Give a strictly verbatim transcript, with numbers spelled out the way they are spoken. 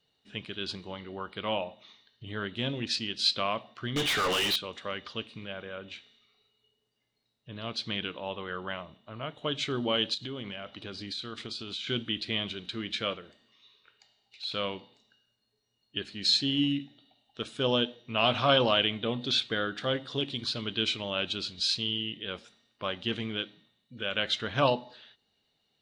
think it isn't going to work at all. And here again we see it stopped prematurely, so I'll try clicking that edge. And now it's made it all the way around. I'm not quite sure why it's doing that, because these surfaces should be tangent to each other. So if you see the fillet not highlighting, don't despair. Try clicking some additional edges and see if by giving that, that extra help